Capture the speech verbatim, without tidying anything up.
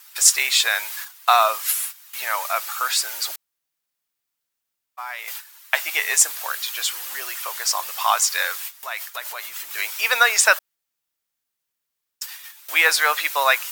manifestation of, you know, a person's. I I think it is important to just really focus on the positive, like like what you've been doing. Even though you said we as real people, like,